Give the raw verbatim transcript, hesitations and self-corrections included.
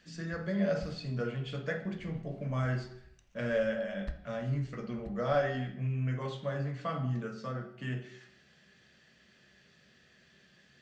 Seria bem essa, assim, da gente até curtir um pouco mais é, a infra do lugar e um negócio mais em família, sabe? Porque